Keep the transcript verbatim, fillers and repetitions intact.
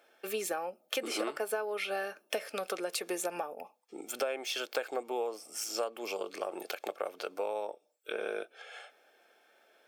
wizą. Kiedy mhm. się okazało, że techno to dla ciebie za mało? Wydaje mi się, że techno było za dużo dla mnie tak naprawdę, bo yy,